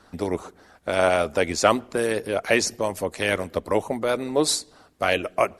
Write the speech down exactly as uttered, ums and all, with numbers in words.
durch äh, der gesamte Eisenbahnverkehr unterbrochen werden muss, weil